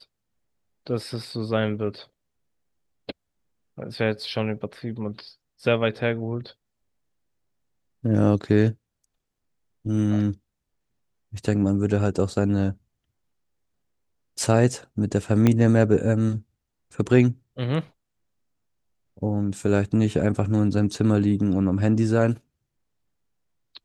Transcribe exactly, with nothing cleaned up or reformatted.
dass es so sein wird. Das wäre jetzt schon übertrieben und sehr weit hergeholt. Ja, okay. Hm, ich denke, man würde halt auch seine Zeit mit der Familie mehr be- ähm, verbringen Mhm. und vielleicht nicht einfach nur in seinem Zimmer liegen und am Handy sein.